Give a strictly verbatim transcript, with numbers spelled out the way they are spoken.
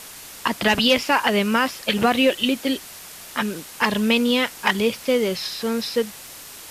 Atraviesa además el barrio Little Armenia al este de Sunset